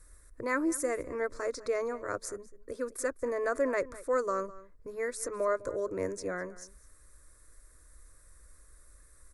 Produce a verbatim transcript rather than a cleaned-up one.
But now he said, in reply to Daniel Robson, that he would step in another night before long and hear some more of the old man's yarns.